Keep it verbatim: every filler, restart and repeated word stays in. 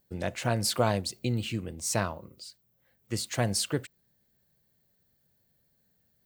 that transcribes inhuman sounds. This transcription